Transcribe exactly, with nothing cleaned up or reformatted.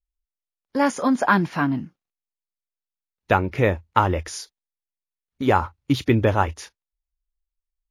Lass uns anfangen. Danke, Alex. Ja, ich bin bereit.